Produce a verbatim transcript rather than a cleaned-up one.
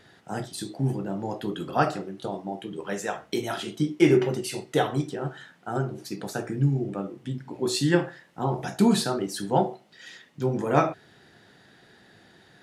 hein, qui se couvre d'un manteau de gras, qui est en même temps un manteau de réserve énergétique et de protection thermique. Hein, hein, donc c'est pour ça que nous, on va vite grossir, hein, pas tous, hein, mais souvent. Donc voilà.